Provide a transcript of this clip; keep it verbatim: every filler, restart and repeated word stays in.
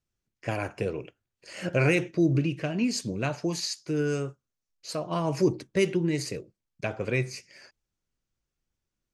caracterul. Republicanismul a fost sau a avut pe Dumnezeu, dacă vreți,